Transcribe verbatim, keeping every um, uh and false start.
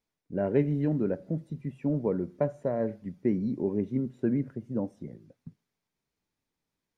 La révision de la Constitution voit le passage du pays au régime semi-présidentiel.